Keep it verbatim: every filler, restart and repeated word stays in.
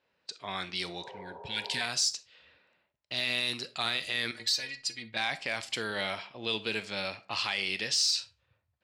on the Awoken Word podcast. And I am excited to be back after uh, a little bit of a, a hiatus.